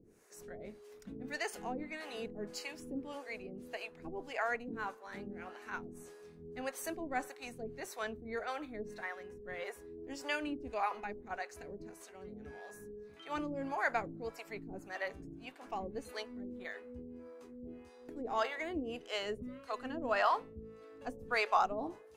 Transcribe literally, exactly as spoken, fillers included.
spray. And for this, all you're going to need are two simple ingredients that you probably already have lying around the house. And with simple recipes like this one for your own hairstyling sprays, there's no need to go out and buy products that were tested on animals. If you want to learn more about cruelty-free cosmetics, you can follow this link right here. All you're going to need is coconut oil, a spray bottle,